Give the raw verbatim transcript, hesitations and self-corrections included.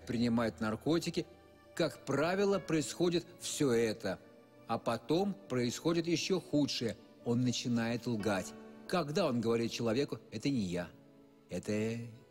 принимает наркотики. Как правило, происходит все это. А потом происходит еще худшее. Он начинает лгать. Когда он говорит человеку: «Это не я, это